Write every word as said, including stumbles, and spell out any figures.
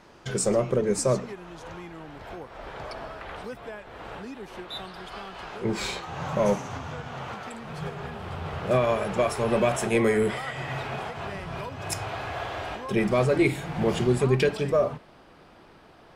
essa atravessada. Uf, pao. A, dva slovna bacanja imaju. tri dva za njih, može biti sad i četiri dva.